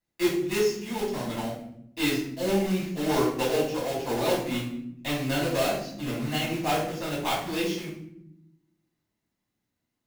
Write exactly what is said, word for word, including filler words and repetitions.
if this fuel terminal is only for the ultra, ultra wealthy, and none of us, you know, ninety-five percent of the population